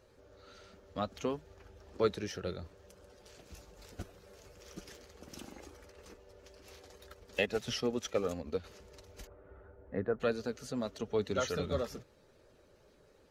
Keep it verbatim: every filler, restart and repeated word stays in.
মাত্র পঁয়ত্রিশশো টাকা। এটা হচ্ছে সবুজ কালারের মধ্যে, এটার প্রাইস থাকতেছে মাত্র পঁয়ত্রিশশো টাকা।